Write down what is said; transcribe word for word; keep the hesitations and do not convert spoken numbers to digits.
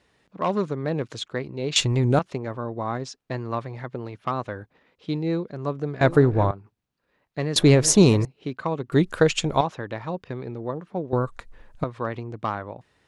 But although the men of this great nation knew nothing of our wise and loving Heavenly Father, He knew and loved them every one. And as we have seen, He called a Greek Christian author to help Him in the wonderful work of writing the Bible.